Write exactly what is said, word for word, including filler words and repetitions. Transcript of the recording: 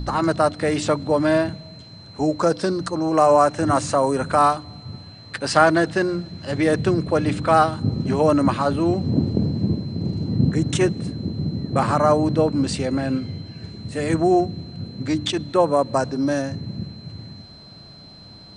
ዓመታት ከይሰጎመ ሁከትን ቅሉላዋትን አሳዊርካ ቅሳነትን አብየትን ቆሊፍካ ይሆን መሐዙ ግጭት ባህራው ዶብ መስየመን ዘይቡ ግጭት ዶብ አባድመ